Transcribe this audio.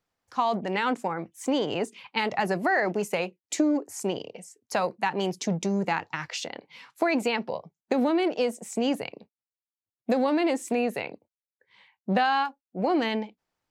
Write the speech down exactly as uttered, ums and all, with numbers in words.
called the noun form sneeze, and as a verb, we say to sneeze. So that means to do that action. For example, the woman is sneezing. The woman is sneezing. The woman